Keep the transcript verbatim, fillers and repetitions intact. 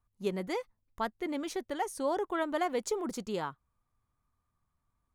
என்னது, பத்து நிமிஷத்துல சோறு குழம்பெல்லாம் வெச்சு முடிச்சிட்டியா?